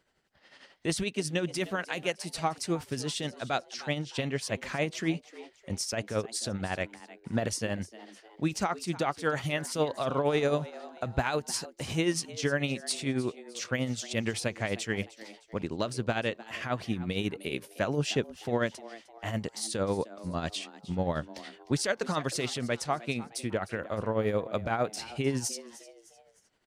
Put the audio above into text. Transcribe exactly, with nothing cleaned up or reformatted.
This week is no different. I get to talk to a physician about transgender psychiatry and psychosomatic medicine. We talk to Doctor Hansel Arroyo about his journey to transgender psychiatry, what he loves about it, how he made a fellowship for it, and so much more. We start the conversation by talking to Doctor Arroyo about his